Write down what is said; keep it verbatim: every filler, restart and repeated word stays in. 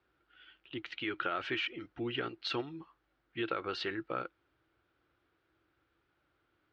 Liegt geografisch im Bujant-Sum, wird aber selber